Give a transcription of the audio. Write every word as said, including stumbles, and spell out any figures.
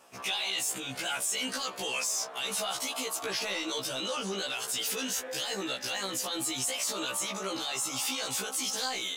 Geilsten Platz in Cottbus. Einfach Tickets bestellen unter null achtzig fünf, drei dreiundzwanzig, sechshundertsiebenunddreißig, vierundvierzig drei.